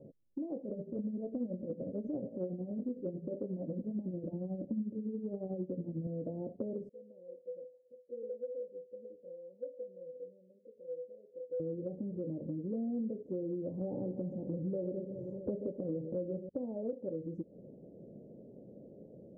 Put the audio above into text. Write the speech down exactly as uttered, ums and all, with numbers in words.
No, pero es que mira también puede ser, fue una decisión que tomaron de manera individual, de manera personal, pero tú les decidiste el trabajo también teniendo en tu cabeza de que todo iba a funcionar muy bien, de que ibas a alcanzar los logros pues, que te habías proyectado, por eso